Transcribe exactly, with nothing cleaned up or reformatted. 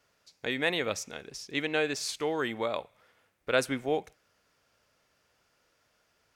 Maybe many of us know this, even know this story well. But as we've walked